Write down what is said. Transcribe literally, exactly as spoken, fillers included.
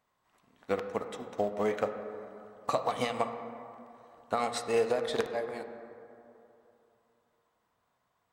You gotta put a two-pole breaker, cutler hammer downstairs. Actually, I ran